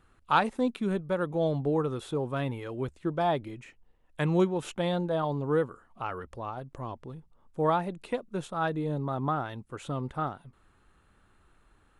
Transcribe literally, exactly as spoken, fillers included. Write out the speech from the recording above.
I think you had better go on board of the Sylvania with your baggage, and we will stand down the river," I replied promptly, for I had kept this idea in my mind for some time.